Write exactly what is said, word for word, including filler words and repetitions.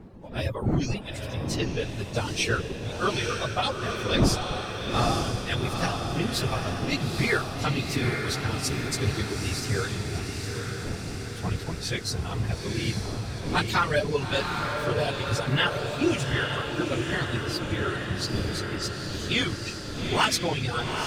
Well, I have a really interesting tidbit that Don shared with me earlier about Netflix. Uh, and we've got news about a big beer coming to Wisconsin that's going to be released here in twenty twenty-six. And I'm going to have to lead on Conrad a little bit for that because I'm not a huge beer drinker, but apparently this beer is, is, is huge. Lots going on,